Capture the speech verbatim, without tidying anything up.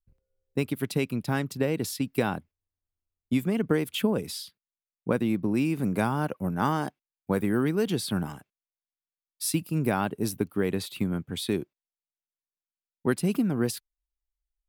Thank you for taking time today to seek God. You've made a brave choice, whether you believe in God or not, whether you're religious or not. Seeking God is the greatest human pursuit. We're taking the risk